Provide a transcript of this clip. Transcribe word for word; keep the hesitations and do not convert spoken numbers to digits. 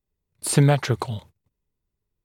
symmetrical.